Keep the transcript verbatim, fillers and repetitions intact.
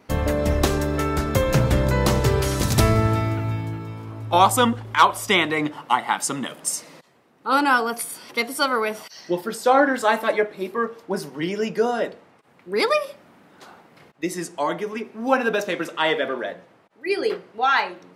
Awesome, outstanding, I have some notes. Oh no, let's get this over with. Well, for starters, I thought your paper was really good. Really? This is arguably one of the best papers I have ever read. Really? Why?